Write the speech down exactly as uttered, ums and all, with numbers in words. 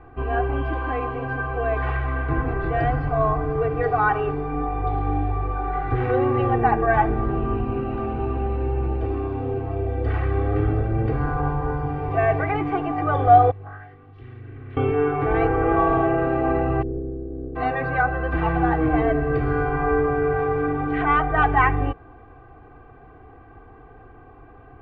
Nothing too crazy, too quick. Be gentle with your body. Moving with that breath. Good. We're going to take it to a low. Nice long energy off of the top of that head. Tap that back knee.